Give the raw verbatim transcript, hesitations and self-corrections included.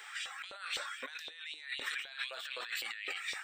मैंने ले ली है, फिर बैंक वाला चलो देखी जाएगी।